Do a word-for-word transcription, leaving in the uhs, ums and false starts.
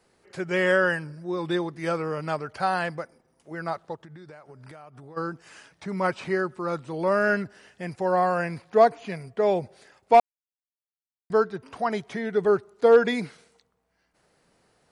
to there, and we'll deal with the other another time, but we're not supposed to do that with God's Word. Too much here for us to learn and for our instruction. So, verse twenty-two to verse thirty.